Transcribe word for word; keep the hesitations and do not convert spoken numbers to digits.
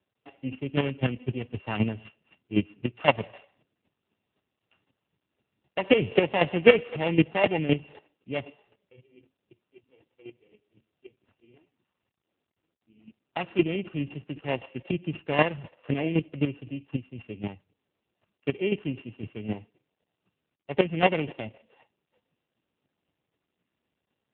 the signal intensity of the sinus is recovered. Okay, so far so good. Only problem is, yes, acid increases because the C T star can only produce a decreasing signal. It increases the signal. But there's another effect.